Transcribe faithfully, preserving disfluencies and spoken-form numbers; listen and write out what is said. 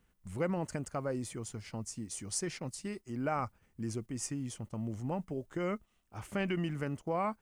vraiment en train de travailler sur ce chantier, sur ces chantiers. Et là, les E P C I sont en mouvement pour que, à fin deux mille vingt-trois,